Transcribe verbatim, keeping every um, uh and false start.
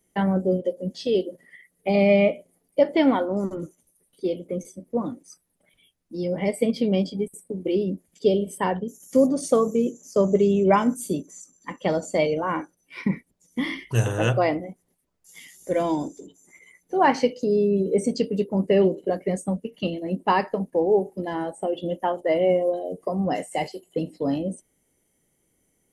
tirar uma dúvida contigo. É, eu tenho um aluno que ele tem cinco anos. E eu recentemente descobri que ele sabe tudo sobre, sobre Round Six, aquela série lá. Você sabe qual Aham. é, né? Pronto. Tu acha que esse tipo de conteúdo para uma criança tão pequena impacta um pouco na saúde mental dela? Como é? Você acha que tem influência?